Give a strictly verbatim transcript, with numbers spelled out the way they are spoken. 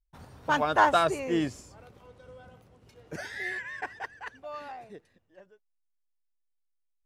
Fantastisch.